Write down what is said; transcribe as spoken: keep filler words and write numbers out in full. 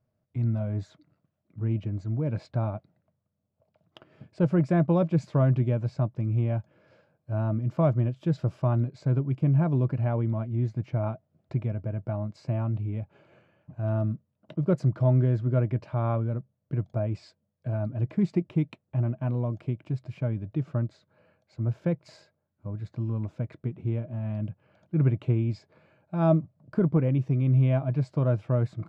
in those regions and where to start. So for example, I've just thrown together something here um, in five minutes just for fun, so that we can have a look at how we might use the chart to get a better balanced sound here. Um, we've got some congas, we've got a guitar, we've got a bit of bass, um, an acoustic kick and an analog kick, just to show you the difference. Some effects, or just a little effects bit here, and a little bit of keys. Um, could have put anything in here. I just thought I'd throw some